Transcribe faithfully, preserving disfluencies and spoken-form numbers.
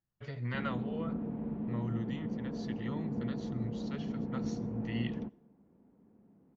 إن أنا وهو مولودين في نفس اليوم في نفس المستشفى في نفس الدقيقة.